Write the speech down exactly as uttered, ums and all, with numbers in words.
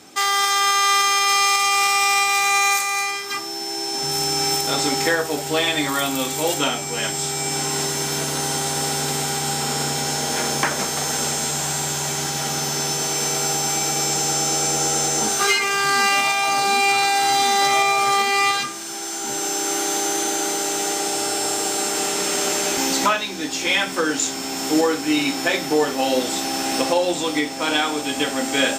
Now some careful planning around those hold-down clamps. Cutting the chamfers for the pegboard holes. The holes will get cut out with a different bit.